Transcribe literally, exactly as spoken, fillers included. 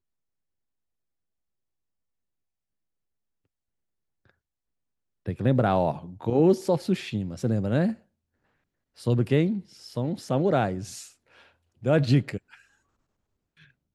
Tem que lembrar, ó. Ghost of Tsushima, você lembra, né? Sobre quem? São samurais. Deu a dica.